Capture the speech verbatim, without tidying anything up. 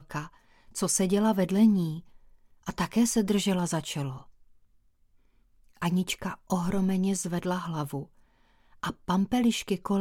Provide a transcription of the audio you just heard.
manželka, co seděla vedle ní a také se držela za čelo. Anička ohromeně zvedla hlavu a pampelišky kolem